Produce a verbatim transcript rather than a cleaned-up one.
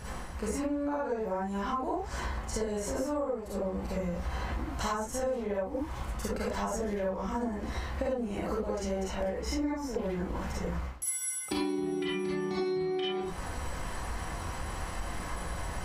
이렇게 생각을 많이 하고 제 스스로를 좀 이렇게 다스리려고 좋게 다스리려고 하는 편이에요. 그걸 제일 잘 신경 쓰고 있는 것 같아요.